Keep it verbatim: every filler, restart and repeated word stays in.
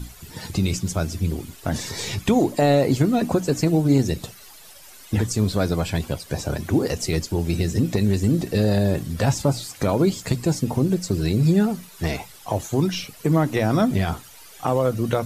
Die nächsten zwanzig Minuten. Danke. Du, äh, ich will mal kurz erzählen, wo wir hier sind. Ja. Beziehungsweise wahrscheinlich wäre es besser, wenn du erzählst, wo wir hier sind, denn wir sind äh, das, was, glaube ich, kriegt das ein Kunde zu sehen hier? Nee. Auf Wunsch immer gerne. Ja. Aber du darfst